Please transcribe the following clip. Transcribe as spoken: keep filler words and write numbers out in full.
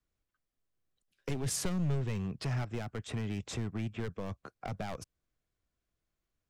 It was so moving to have the opportunity to read your book about